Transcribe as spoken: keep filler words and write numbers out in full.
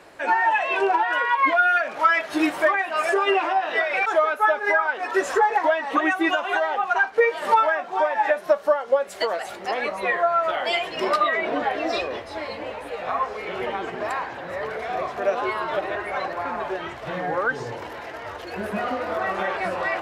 Gwen, can you face straight ahead? Show us the front. Gwen, can we see the front? Gwen, Gwen, just the front once for us. Right here. Thank you very much. Worse.